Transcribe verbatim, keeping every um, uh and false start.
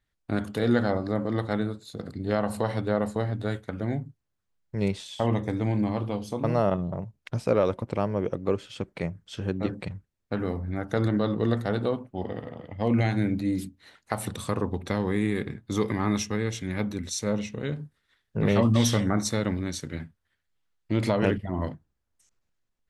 انا كنت قايل لك على اللي انا بقول لك عليه ده، اللي يعرف واحد يعرف واحد ده يكلمه. ماشي. حاول اكلمه النهارده اوصل له. انا هسأل العلاقات العامة بيأجروا الشاشة بكام، الشاشات دي حلو. بكام؟ حلو أوي. انا هكلم بقى اللي بقول لك عليه دوت، وهقول له يعني ان دي حفله تخرج وبتاع، وايه زق معانا شويه عشان يهدي السعر شويه. ونحاول نوصل ماشي. معاه لسعر مناسب يعني، ونطلع بيه حلو. الجامعه بقى.